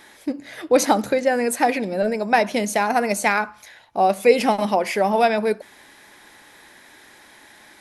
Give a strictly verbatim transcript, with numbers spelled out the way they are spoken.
我想推荐那个菜市里面的那个麦片虾，它那个虾，呃，非常的好吃，然后外面会